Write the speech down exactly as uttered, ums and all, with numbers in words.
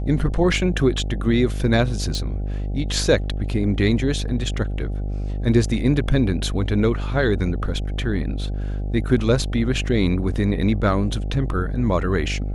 In proportion to its degree of fanaticism, each sect became dangerous and destructive, and as the Independents went a note higher than the Presbyterians, they could less be restrained within any bounds of temper and moderation.